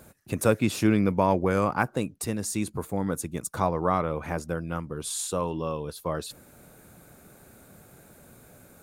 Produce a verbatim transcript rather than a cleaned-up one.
Kentucky's shooting the ball well. I think Tennessee's performance against Colorado has their numbers so low as far as